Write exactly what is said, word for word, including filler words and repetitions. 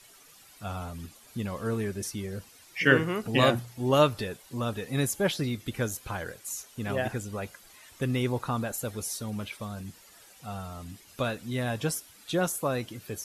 um, you know, earlier this year. Sure. Mm-hmm. Loved, yeah. loved it. Loved it. And especially because pirates, you know, yeah. because of like the naval combat stuff was so much fun. Um, but yeah, just, just like if it's